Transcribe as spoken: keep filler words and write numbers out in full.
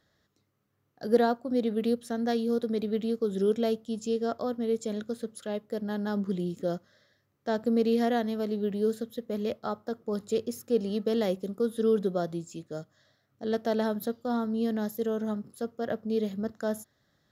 अगर आपको मेरी वीडियो पसंद आई हो तो मेरी वीडियो को ज़रूर लाइक कीजिएगा और मेरे चैनल को सब्सक्राइब करना ना भूलिएगा, ताकि मेरी हर आने वाली वीडियो सबसे पहले आप तक पहुँचे। इसके लिए बेल आइकन को ज़रूर दबा दीजिएगा। अल्लाह ताला हम सब का हामी और नासिर और हम सब पर अपनी रहमत का